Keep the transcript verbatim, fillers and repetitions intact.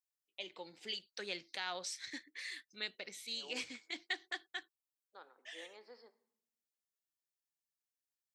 el conflicto y el caos me persigue. No, no, yo en ese sentido.